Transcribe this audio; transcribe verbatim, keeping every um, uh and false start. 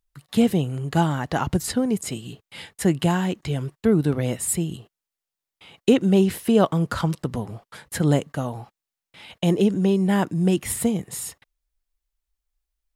giving God the opportunity to guide them through the Red Sea. It may feel uncomfortable to let go, and it may not make sense